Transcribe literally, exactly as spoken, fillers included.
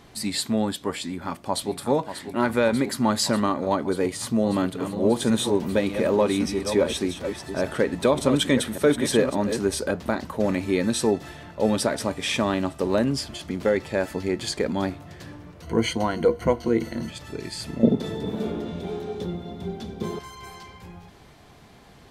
the smallest brush that you have possible for, and I've uh, mixed my Ceramite white with a small amount of water, and this will make it a lot easier to actually uh, create the dot. I'm just going to focus it onto this uh, back corner here, and this will almost act like a shine off the lens. Just being very careful here, just get my brush lined up properly and just do a small